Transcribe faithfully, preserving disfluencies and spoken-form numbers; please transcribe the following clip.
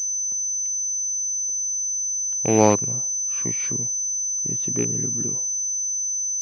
ладно шучу я тебя не люблю